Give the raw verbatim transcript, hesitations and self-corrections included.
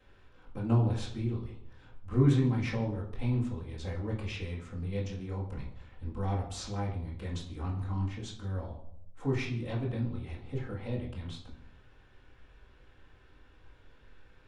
but no less speedily, bruising my shoulder painfully as I ricocheted from the edge of the opening and brought up sliding against the unconscious girl, for she evidently had hit her head against